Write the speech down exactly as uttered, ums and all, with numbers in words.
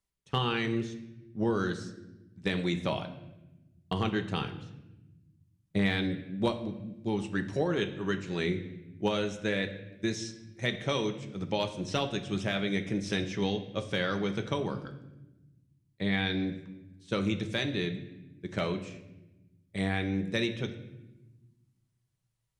times worse than we thought, a hundred times. And what was reported originally was that this head coach of the Boston Celtics was having a consensual affair with a coworker. And so he defended the coach, and then he took